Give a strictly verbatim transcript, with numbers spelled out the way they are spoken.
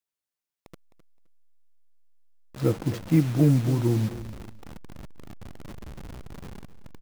Запусти Бумбурум.